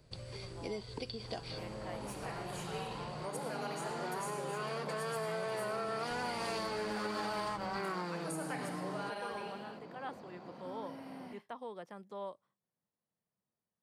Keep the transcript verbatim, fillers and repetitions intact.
It is sticky stuff.なんでからそういうことを言った方がちゃんと